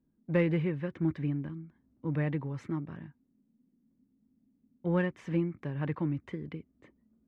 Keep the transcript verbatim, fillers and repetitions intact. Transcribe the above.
böjde huvudet mot vinden och började gå snabbare. Årets vinter hade kommit tidigt,